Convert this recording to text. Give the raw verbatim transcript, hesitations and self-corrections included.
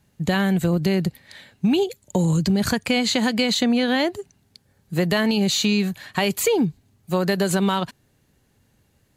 דן ועודד, מי עוד מחכה שהגשם ירד? ודני השיב, העצים. ועודד אז אמר,